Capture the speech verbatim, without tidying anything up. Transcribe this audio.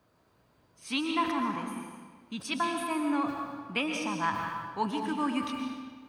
新中野です。いちばん線の電車は荻窪行き。